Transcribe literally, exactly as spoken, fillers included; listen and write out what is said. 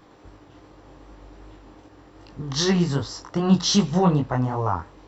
джизус ты ничего не поняла